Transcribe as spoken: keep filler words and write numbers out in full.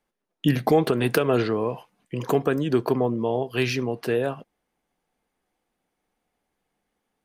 Il compte un état-major, une compagnie de commandement régimentaire